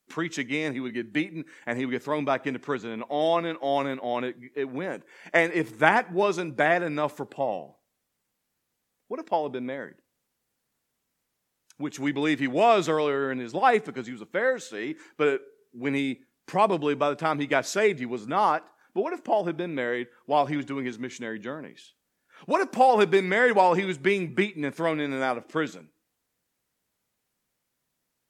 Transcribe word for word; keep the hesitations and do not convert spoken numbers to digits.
preach again, he would get beaten, and he would get thrown back into prison. And on and on and on it, it went. And if that wasn't bad enough for Paul, what if Paul had been married? Which we believe he was earlier in his life because he was a Pharisee, but when he probably, by the time he got saved, he was not. But what if Paul had been married while he was doing his missionary journeys? What if Paul had been married while he was being beaten and thrown in and out of prison?